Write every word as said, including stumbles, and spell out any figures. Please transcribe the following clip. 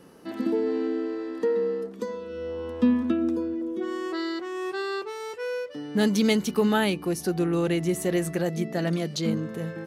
Non dimentico mai questo dolore di essere sgradita alla mia gente.